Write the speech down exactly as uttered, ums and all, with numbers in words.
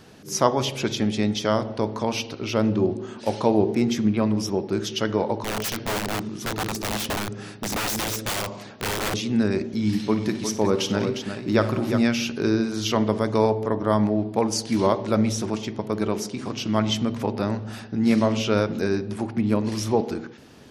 Całość przedsięwzięcia to koszt rzędu około pięciu milionów złotych, z czego około trzech milionów złotych dostaliśmy z Ministerstwa Rodziny i Polityki Społecznej, jak również z rządowego programu Polski Ład dla miejscowości popegeerowskich otrzymaliśmy kwotę niemalże dwóch milionów złotych.